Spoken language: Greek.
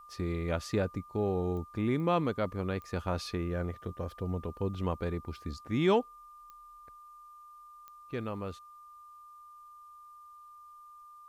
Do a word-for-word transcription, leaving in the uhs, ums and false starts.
ασιατικό κλίμα, με κάποιον να έχει ξεχάσει ανοιχτό το αυτόματο πόντισμα περίπου στις δύο και να μας